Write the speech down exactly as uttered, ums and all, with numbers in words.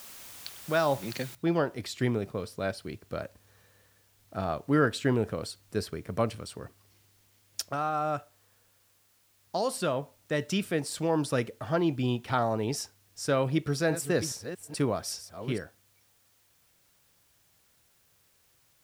Well, okay. We weren't extremely close last week, but uh, we were extremely close this week. A bunch of us were. Uh, also, that defense swarms like honeybee colonies, so he presents this to us here.